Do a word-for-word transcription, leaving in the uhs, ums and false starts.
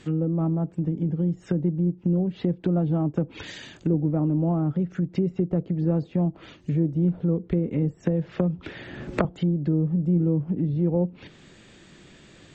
Le Mahamat Idriss Déby Itno, chef de la junte. Le gouvernement a réfuté cette accusation jeudi. Le P S F, parti de Dilo Giro,